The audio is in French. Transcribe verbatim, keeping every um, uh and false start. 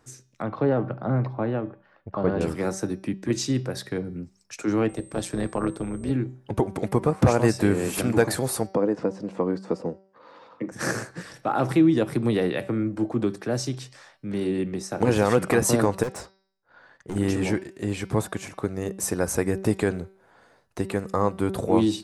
Incroyable, incroyable. Enfin, je Incroyable. regarde ça depuis petit parce que euh, j'ai toujours été passionné par l'automobile. On peut, on peut on peut pas Franchement, parler de c'est, j'aime films beaucoup. d'action sans parler de Fast and Furious de toute façon. Bah, après, oui, après, bon, il y, a il y a quand même beaucoup d'autres classiques, mais, mais ça Moi reste j'ai des un autre films classique en incroyables. tête, et je, Dis-moi. et je pense que tu le connais, c'est la saga Taken. Taken un, deux, trois. Oui,